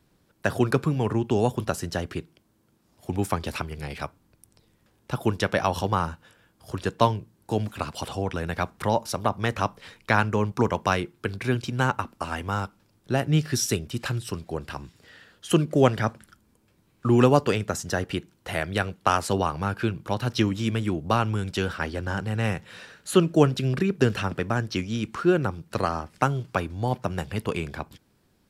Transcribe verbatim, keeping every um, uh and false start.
แต่คุณก็เพิ่งมารู้ตัวว่าคุณตัดสินใจผิดคุณผู้ฟังจะทำยังไงครับถ้าคุณจะไปเอาเขามาคุณจะต้องก้มกราบขอโทษเลยนะครับเพราะสำหรับแม่ทัพการโดนปลดออกไปเป็นเรื่องที่น่าอับอายมากและนี่คือสิ่งที่ท่านซุนกวนทำซุนกวนครับรู้แล้วว่าตัวเองตัดสินใจผิดแถมยังตาสว่างมากขึ้นเพราะถ้าจิวยี่ไม่อยู่บ้านเมืองเจอหายนะแน่ๆซุนกวนจึงรีบเดินทางไปบ้านจิวยี่เพื่อนำตราตั้งไปมอบตำแหน่งให้ตัวเองครับ